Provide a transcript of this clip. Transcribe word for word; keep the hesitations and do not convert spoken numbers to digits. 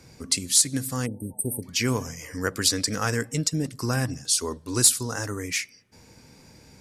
Motif signifying beatific joy, representing either intimate gladness or blissful adoration.